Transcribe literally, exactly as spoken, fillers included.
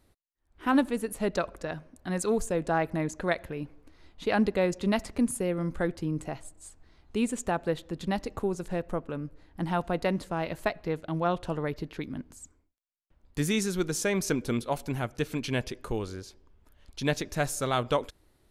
Hannah visits her doctor and is also diagnosed correctly. She undergoes genetic and serum protein tests. These establish the genetic cause of her problem and help identify effective and well-tolerated treatments. Diseases with the same symptoms often have different genetic causes. Genetic tests allow doctors